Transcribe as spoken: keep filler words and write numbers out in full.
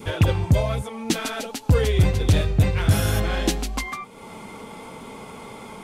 Tell them boys I'm not afraid to let the